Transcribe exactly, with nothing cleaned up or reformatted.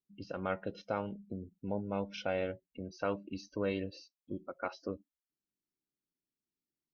is a market town in Monmouthshire in South East Wales with a castle.